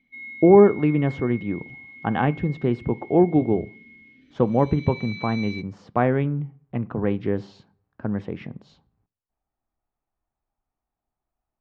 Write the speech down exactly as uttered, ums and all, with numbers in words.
or leaving us a review on iTunes, Facebook, or Google so more people can find these inspiring and courageous conversations.